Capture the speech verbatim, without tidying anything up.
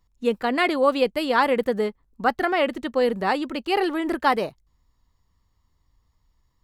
என் கண்ணாடி ஓவியத்தை யார் எடுத்தது? பத்திரமா எடுத்துட்டு போயிருந்தா இப்படி கீறல் விழுந்திருக்காதே.